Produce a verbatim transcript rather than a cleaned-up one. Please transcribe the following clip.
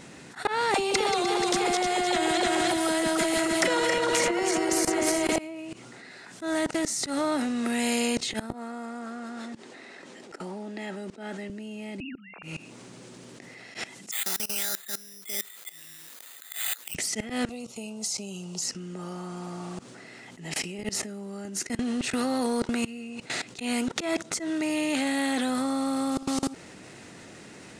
Storm rage on. The cold never bothered me anyway. It's funny how some distance makes everything seem small, and the fears that once controlled me can't get to me at all.